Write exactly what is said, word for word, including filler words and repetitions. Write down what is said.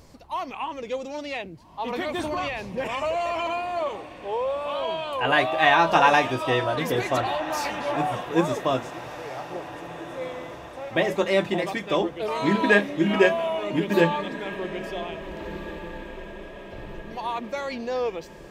I'm, I'm going to go with the one on the end. I'm going to go with the one on the end. Oh! Oh! I like, hey, I thought I liked this game, man. This game's fun. This is, this is fun. Bane's got A M P next week, though. We'll be there. We'll be there. We'll be there. I'm very nervous.